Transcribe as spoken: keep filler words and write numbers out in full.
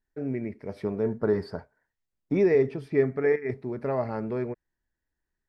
administración de empresas. Y de hecho siempre estuve trabajando en